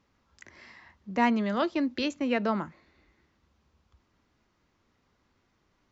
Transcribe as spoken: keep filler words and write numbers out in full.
даня милохин песня я дома